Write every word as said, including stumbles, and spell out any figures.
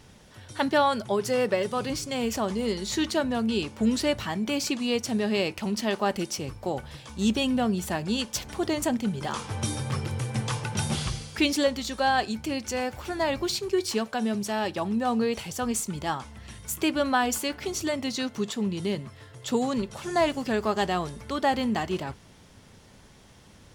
한편 어제 멜버른 시내에서는 수천 명이 봉쇄 반대 시위에 참여해 경찰과 대치했고 이백 명 이상이 체포된 상태입니다. 퀸즐랜드주가 이틀째 코로나십구 신규 지역 감염자 영 명을 달성했습니다. 스티븐 마일스 퀸즐랜드주 부총리는 좋은 코로나십구 결과가 나온 또 다른 날이라고